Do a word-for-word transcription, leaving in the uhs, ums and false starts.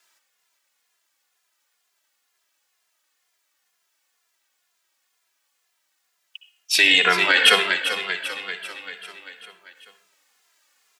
Sí, lo hemos hecho, hecho, hecho, hecho, hecho, hecho, hecho, hecho.